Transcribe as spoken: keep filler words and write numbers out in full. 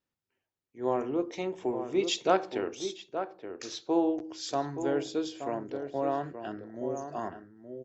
You are looking for witch doctors. He spoke some verses from the Quran and moved on.